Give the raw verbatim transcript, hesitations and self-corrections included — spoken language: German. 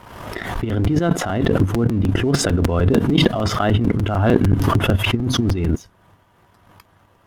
Während dieser Zeit wurden die Klostergebäude nicht ausreichend unterhalten und verfielen zusehends.